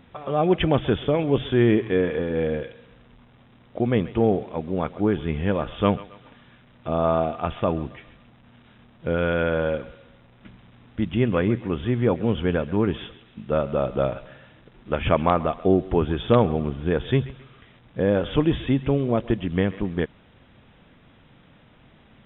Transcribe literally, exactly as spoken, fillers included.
Na última sessão você é, é, comentou alguma coisa em relação à, à saúde, é, pedindo aí, inclusive, alguns vereadores da, da, da, da chamada oposição, vamos dizer assim, é, solicitam um atendimento